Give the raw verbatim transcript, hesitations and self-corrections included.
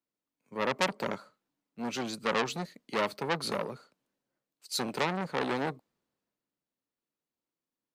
в аэропортах, на железнодорожных и автовокзалах, в центральных районах